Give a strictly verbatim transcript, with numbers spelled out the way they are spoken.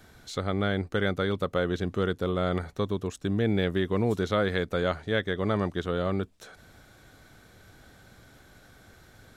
Sähän näin perjantai-iltapäivisin pyöritellään totutusti menneen viikon uutisaiheita ja jääkiekon M M-kisoja on nyt